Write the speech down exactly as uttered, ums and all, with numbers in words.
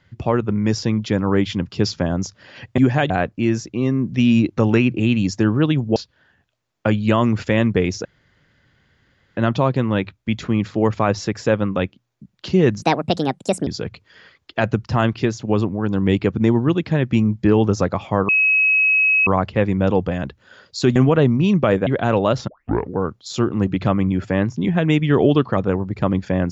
part of the missing generation of Kiss fans. And you had that is in the, the late eighties, there really was a young fan base. And I'm talking like between four, five, six, seven, like kids that were picking up Kiss music. At the time, Kiss wasn't wearing their makeup, and they were really kind of being billed as like a hard rock, heavy metal band. So, and what I mean by that, your adolescents were certainly becoming new fans, and you had maybe your older crowd that were becoming fans.